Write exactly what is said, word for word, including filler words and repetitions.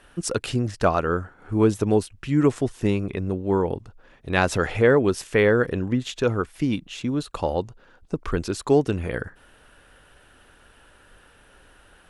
Once a king's daughter, who was the most beautiful thing in the world, and as her hair was fair and reached to her feet, she was called the Princess Goldenhair.